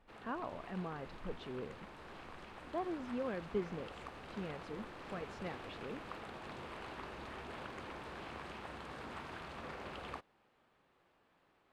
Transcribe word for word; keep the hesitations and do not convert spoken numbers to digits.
How am I to put you in? That is your business, she answered, quite snappishly.